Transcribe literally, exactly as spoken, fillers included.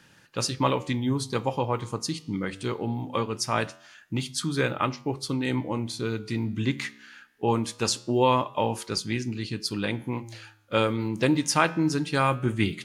dass ich mal auf die News der Woche heute verzichten möchte, um eure Zeit nicht zu sehr in Anspruch zu nehmen und äh, den Blick und das Ohr auf das Wesentliche zu lenken. Ähm, denn die Zeiten sind ja bewegt.